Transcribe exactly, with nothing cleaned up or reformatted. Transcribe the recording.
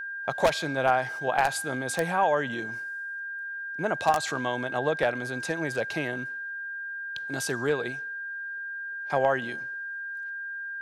a question that I will ask them is, hey, how are you? And then I pause for a moment and I look at them as intently as I can. And I say, really? How are you?